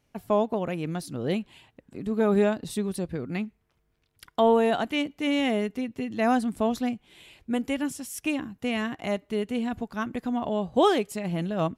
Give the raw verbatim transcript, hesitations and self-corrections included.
der foregår derhjemme og sådan noget, ikke? Du kan jo høre psykoterapeuten, ikke? Og, øh, og det, det, det, det laver jeg som forslag. Men det, der så sker, det er, at øh, det her program, det kommer overhovedet ikke til at handle om,